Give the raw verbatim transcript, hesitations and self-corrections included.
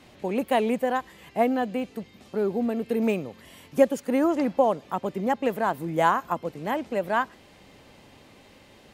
πολύ καλύτερα έναντι του προηγούμενου τριμήνου. Για τους κρυούς λοιπόν, από τη μια πλευρά δουλειά, από την άλλη πλευρά